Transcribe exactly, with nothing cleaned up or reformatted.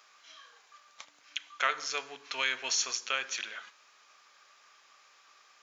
Как зовут твоего создателя?